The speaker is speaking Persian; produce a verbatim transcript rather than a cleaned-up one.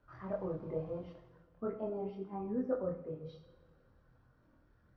آخر اردیبهشت پر انرژی ترین روز اردیبهشت بود.